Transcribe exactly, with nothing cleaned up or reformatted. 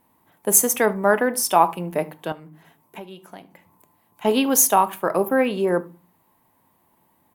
The sister of murdered stalking victim Peggy Klink. Peggy was stalked for over a year